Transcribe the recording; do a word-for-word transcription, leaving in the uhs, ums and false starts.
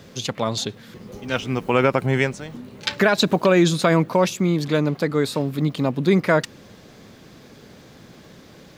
życia planszy. I na czym to polega tak mniej więcej? Gracze po kolei rzucają kośćmi, względem tego są wyniki na budynkach.